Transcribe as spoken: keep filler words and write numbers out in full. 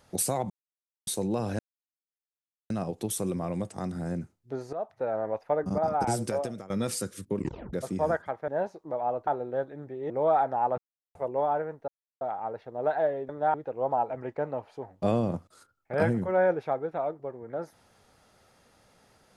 وصعب توصل لها هنا او توصل لمعلومات عنها هنا. بالظبط، انا بتفرج اه بقى انت على لازم اللي هو، تعتمد على نفسك في كل حاجه فيها. بتفرج حرفيا ناس ببقى على طول على اللي هي الان بي اي، اللي هو انا على اللي هو عارف انت، علشان الاقي لاعب اللي هو مع الامريكان نفسهم، اه فهي ايوه الكوره هي اللي شعبيتها اكبر، والناس